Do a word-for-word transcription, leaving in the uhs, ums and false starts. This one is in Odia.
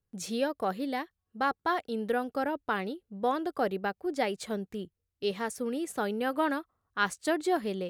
ଝିଅ କହିଲା, ବାପା ଇନ୍ଦ୍ରଙ୍କର ପାଣି ବନ୍ଦ୍ କରିବାକୁ ଯାଇଛନ୍ତି, ଏହା ଶୁଣି ସୈନ୍ୟଗଣ ଆଶ୍ଚର୍ଯ୍ୟ ହେଲେ ।